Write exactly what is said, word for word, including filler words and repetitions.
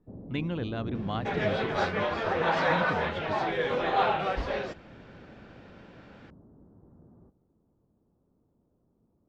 നിങ്ങളെല്ലാവരും മാറ്റി